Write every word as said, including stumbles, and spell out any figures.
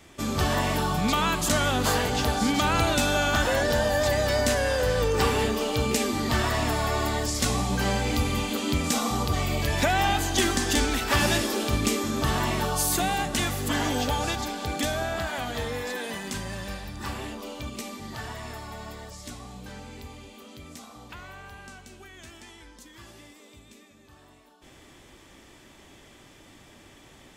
my trust, my love. I will always, always. 'Cause you can have it. So if you want it, girl, yeah. I will be always, always. I'm willing to give.